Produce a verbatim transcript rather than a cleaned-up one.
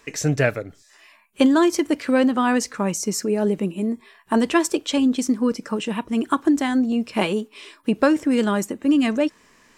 Alex and Devon. In light of the coronavirus crisis we are living in and the drastic changes in horticulture happening up and down the U K, we both realised that bringing a regular